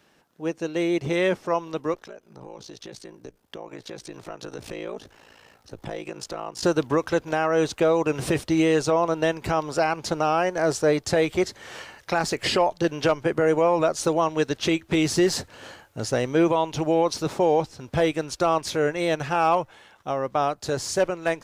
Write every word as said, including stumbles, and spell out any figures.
with the lead here from the Brooklet. The horse is just in, the dog is just in front of the field. The Pagan's Dancer, the Brooklet, Narrows Gold, and fifty years on, and then comes Antonine as they take it. Classic Shot didn't jump it very well. That's the one with the cheek pieces. As they move on towards the fourth, and Pagan's Dancer and Ian Howe are about uh, seven lengths